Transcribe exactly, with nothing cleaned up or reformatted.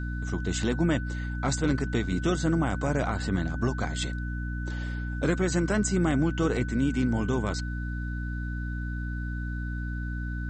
fructe și legume, astfel încât pe viitor să nu mai apară asemenea blocaje. Reprezentanții mai multor etnii din Moldova